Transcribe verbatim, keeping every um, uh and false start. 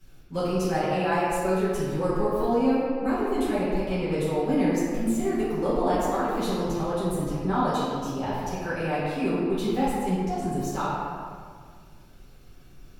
Looking to add A I exposure to your portfolio? Rather than try to pick individual winners, consider the Global X Artificial Intelligence and Technology E T F, ticker A I Q, which invests in dozens of stocks.